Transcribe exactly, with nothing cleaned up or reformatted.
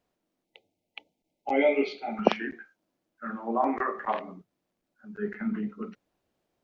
I understand sheep. They're no longer a problem, and they can be good.